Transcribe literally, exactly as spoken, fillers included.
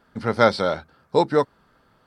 Professor, hope you're